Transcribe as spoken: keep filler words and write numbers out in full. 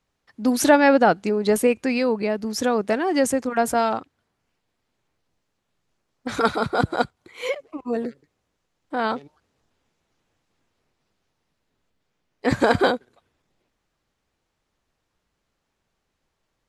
दूसरा मैं बताती हूँ, जैसे एक तो ये हो गया, दूसरा होता है ना जैसे थोड़ा सा। बोलो। हाँ।